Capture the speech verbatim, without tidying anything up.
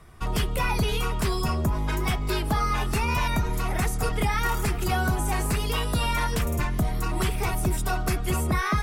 І калинку напиваем, раскудрявый клен за зеленем. Мы хотим, чтобы ты с нами.